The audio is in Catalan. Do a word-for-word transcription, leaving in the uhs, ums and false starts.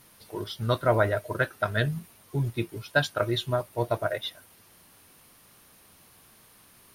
Si un múscul no treballa correctament, un tipus d'estrabisme pot aparèixer.